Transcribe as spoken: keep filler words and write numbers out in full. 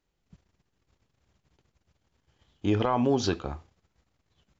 игра музыка